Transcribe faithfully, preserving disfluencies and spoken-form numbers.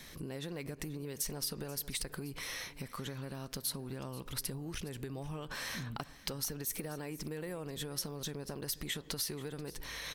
ne, že negativní věci na sobě, ale spíš takový, jako že hledá to, co udělal prostě hůř, než by mohl. Mm. A toho se vždycky dá najít miliony, že jo, samozřejmě tam jde spíš o to si uvědomit,